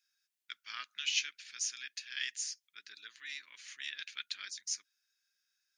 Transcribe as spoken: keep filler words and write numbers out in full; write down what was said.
The partnership facilitates the delivery of free advertising support.